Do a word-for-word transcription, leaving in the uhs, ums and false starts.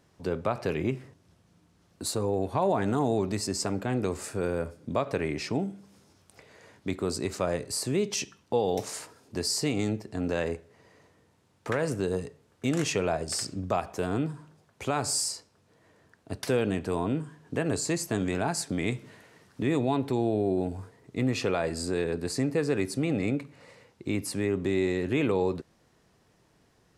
the battery. So how I know this is some kind of uh, battery issue? Because if I switch off the synth and I press the initialize button plus I turn it on, then the system will ask me, do you want to initialize uh, the synthesizer? It's meaning it will be reload